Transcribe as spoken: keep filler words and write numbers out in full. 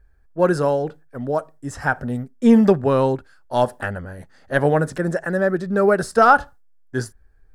what is old, and what is happening in the world of anime. Ever wanted to get into anime but didn't know where to start? This